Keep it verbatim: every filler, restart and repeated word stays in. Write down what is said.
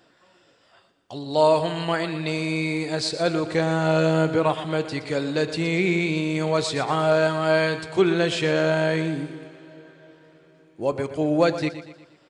اللهم إني أسألك برحمتك التي وسعت كل شيء وبقوتك